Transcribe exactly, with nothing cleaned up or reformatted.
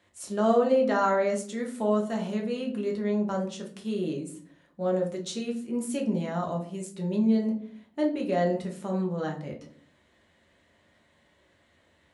Slowly Darius drew forth a heavy, glittering bunch of keys, one of the chief insignia of his dominion, and began to fumble at it.